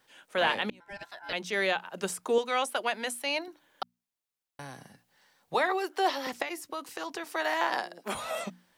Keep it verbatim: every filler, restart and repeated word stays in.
for that. Right. I mean, Nigeria, the schoolgirls that went missing. Uh, where was the Facebook filter for that?